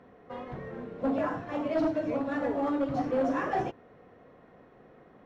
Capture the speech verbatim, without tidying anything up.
Porque a, a igreja foi formada com a ordem de Deus. Ah, mas